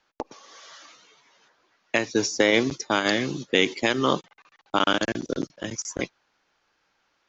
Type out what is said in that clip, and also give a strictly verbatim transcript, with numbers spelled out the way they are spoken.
At the same time, they cannot find an exact